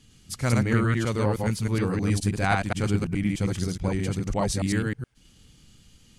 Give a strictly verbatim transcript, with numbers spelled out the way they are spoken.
Let's kind of mirror each other offensively, or at least adapt each other to beat each other because they play each other twice a year.